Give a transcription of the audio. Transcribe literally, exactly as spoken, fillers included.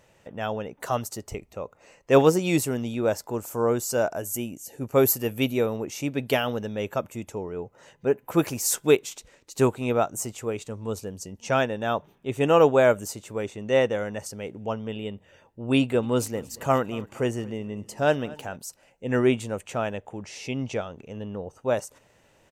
Now when it comes to TikTok. There was a user in the U S called Ferosa Aziz who posted a video in which she began with a makeup tutorial but quickly switched to talking about the situation of Muslims in China. Now, if you're not aware of the situation there, there are an estimated one million Uyghur Muslims currently imprisoned in internment camps in a region of China called Xinjiang in the northwest.